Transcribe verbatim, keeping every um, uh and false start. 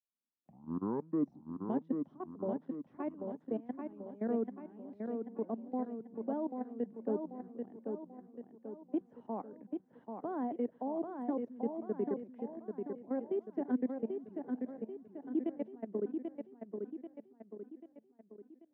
Much as possible, to try to expand my narrowed mind to a more well-rounded scope. It's hard, it's hard, but it all helps get the bigger picture, the bigger, or at least to understand, to understand, even if I believe, even if I believe, even if I believe, even if I believe.